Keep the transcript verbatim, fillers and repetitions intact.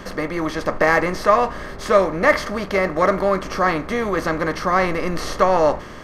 Maybe it was just a bad install. So next weekend, what I'm going to try and do is I'm going to try and install